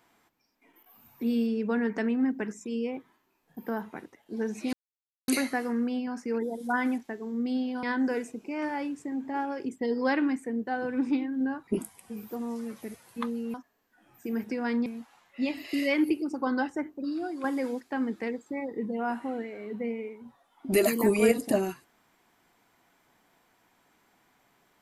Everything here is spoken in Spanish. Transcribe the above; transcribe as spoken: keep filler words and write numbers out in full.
Y bueno, también me persigue a todas partes. Entonces siempre, siempre está conmigo, si voy al baño está conmigo, él se queda ahí sentado y se duerme sentado durmiendo, y como me persigue, si me estoy bañando. Y es idéntico, o sea, cuando hace frío igual le gusta meterse debajo de, de, de las de la cubiertas.